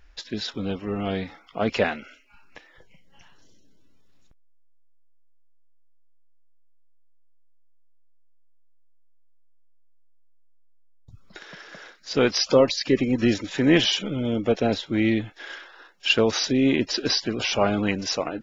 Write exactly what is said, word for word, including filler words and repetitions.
this whenever I, I can. So it starts getting a decent finish, uh, but as we shall see, it's still shiny inside.